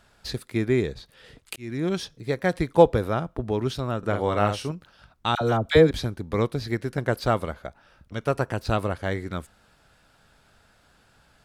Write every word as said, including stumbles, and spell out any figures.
τις ευκαιρίες. Κυρίως για κάτι οικόπεδα που μπορούσαν να τα αγοράσουν, αλλά απέρριψαν την πρόταση γιατί ήταν κατσάβραχα. Μετά τα κατσάβραχα έγιναν